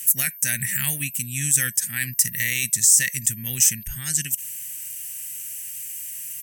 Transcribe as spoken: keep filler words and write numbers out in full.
reflect on how we can use our time today to set into motion positive